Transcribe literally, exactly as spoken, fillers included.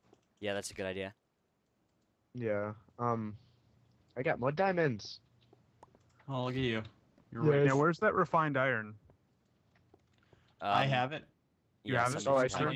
Yeah, that's a good idea. Yeah. Um, I got more diamonds. Oh, look at you. You're yes. right. Now, where's that refined iron? Um, I have it. You yeah, have it? Oh, I